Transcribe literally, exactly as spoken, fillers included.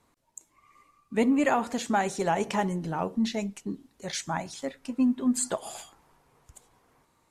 Wenn wir auch der Schmeichelei keinen Glauben schenken, der Schmeichler gewinnt uns doch.